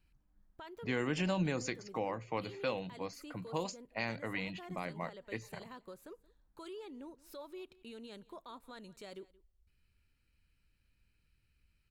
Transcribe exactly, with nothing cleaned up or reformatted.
The original music score for the film was composed and arranged by Mark Isham. కొరియన్ను Soviet యూనియన్కు ఆహ్వానించారు.